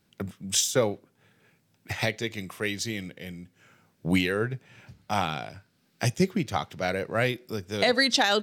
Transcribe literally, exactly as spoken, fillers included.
so hectic and crazy and, and weird. Uh, I think we talked about it, right? Like the every child